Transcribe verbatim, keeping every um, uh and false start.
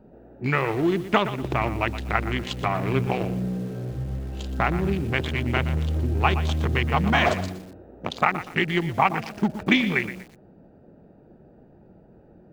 No, it doesn't sound like Stanley's style at all. Stanley Messymet likes to make a mess. The Sun Stadium varnished too cleanly.